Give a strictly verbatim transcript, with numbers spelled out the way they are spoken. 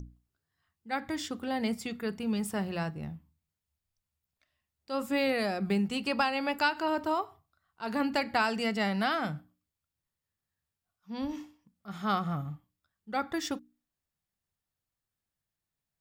Doctor Shukla ने स्वीकृति में सर हिला दिया। तो फिर बिनती के बारे में क्या कहा था? अगहन तक टाल दिया जाए ना? हम्म हाँ हाँ डॉक्टर शुक्ला